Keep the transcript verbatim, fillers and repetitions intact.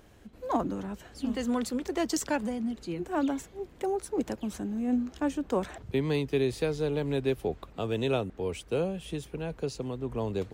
Nu a durat. Sunteți nu. mulțumită de acest card de energie? Da, da, sunt de mulțumită, cum să nu, e un ajutor. Păi mă interesează lemne de foc. Am venit la poștă și spunea că să mă duc la un depozit